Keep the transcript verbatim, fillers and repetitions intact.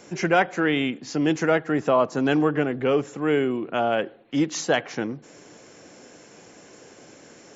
Introductory, some introductory thoughts, and then we're going to go through uh, each section.